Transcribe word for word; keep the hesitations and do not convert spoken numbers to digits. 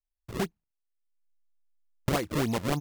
Vậy thì một năm